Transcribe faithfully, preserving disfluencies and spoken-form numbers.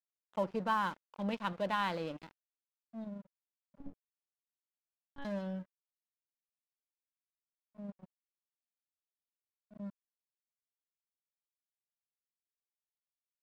เขาคิดว่าเขาไม่ทำก็ได้อะไรอย่างเงี้ยอืมเอออืมอืม